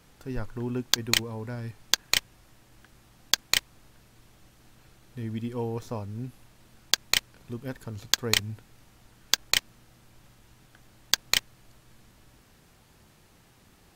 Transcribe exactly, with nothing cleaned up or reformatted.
ถ้าอยากรู้ลึกไปดูเอาได้ในวิดีโอสอน look at constraint